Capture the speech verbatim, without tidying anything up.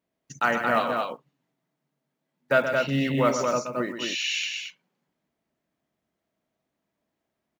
I know that he was not rich.